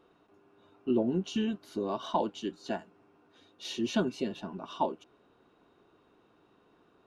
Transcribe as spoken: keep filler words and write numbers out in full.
龙之则号志站，石胜线上的号志。